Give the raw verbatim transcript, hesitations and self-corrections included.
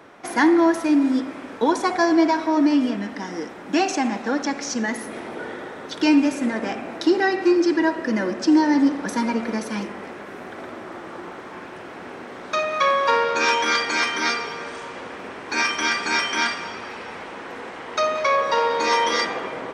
さん号線に大阪梅田方面へ向かう電車が到着します。危険ですので黄色い点字ブロックの内側にお下がりください。